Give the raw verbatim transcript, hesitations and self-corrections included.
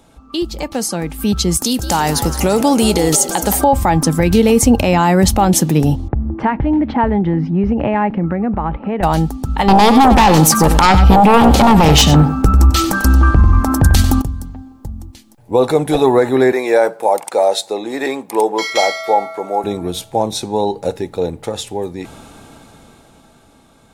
Each episode features deep dives with global leaders at the forefront of regulating A I responsibly, tackling the challenges using A I can bring about head-on, and enabling balance without hindering innovation. Welcome to the Regulating A I podcast, the leading global platform promoting responsible, ethical, and trustworthy